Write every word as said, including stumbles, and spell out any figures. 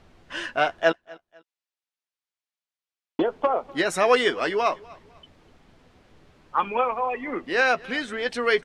Uh, yes, sir. Yes, how are you? Are you well? I'm well. How are you? Yeah, please reiterate